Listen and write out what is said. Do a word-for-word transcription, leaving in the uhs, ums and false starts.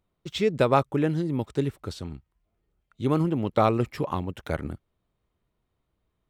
چھِ دوا کُلٮ۪ن ہٕنٛدۍ مختلف قٕسم یمن ہُنٛد مطالعہٕ چھُ آمُت کرنہٕ۔